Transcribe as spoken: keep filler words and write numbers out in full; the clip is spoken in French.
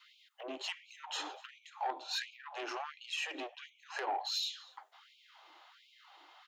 Une équipe qui compte des joueurs issus des deux conférences.